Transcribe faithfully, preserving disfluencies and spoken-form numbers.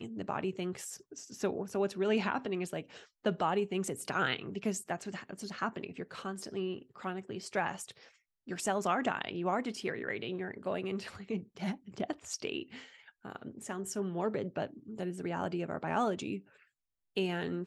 the body thinks, so, so what's really happening is like the body thinks it's dying, because that's what, that's what's happening. If you're constantly chronically stressed, your cells are dying, you are deteriorating, you're going into like a death, death state. Um, sounds so morbid, but that is the reality of our biology. And